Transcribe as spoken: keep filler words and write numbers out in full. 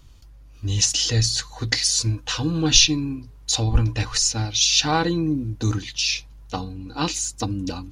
Нийслэлээс хөдөлсөн таван машин цувран давхисаар шаарын дөрлөж даван алс замдаа.